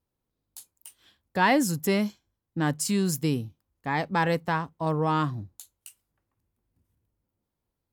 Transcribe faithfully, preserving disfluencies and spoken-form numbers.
Ka anyị zute na Tuesday ka anyị kparịta ọrụ ahụ.